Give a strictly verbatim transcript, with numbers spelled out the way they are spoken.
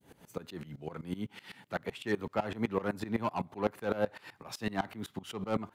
v podstatě výborný, tak ještě dokáže mít Lorenziniho ampule, které vlastně nějakým způsobem